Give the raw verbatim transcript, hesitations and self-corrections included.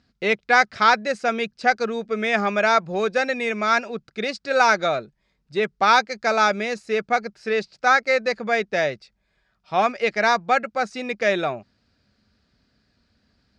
एकटा खाद्य समीक्षक रूपमे हमरा भोजन निर्माण उत्कृष्ट लागल, जे पाक कलामे शेफक श्रेष्ठताकेँ देखबैत अछि। हम एकरा बड्ड पसिन्न कयलहुँ।